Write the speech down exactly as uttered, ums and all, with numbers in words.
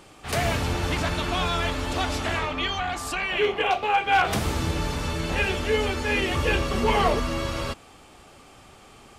ten, he's at the five, touchdown U S C! You got my map! It is you and me against the world!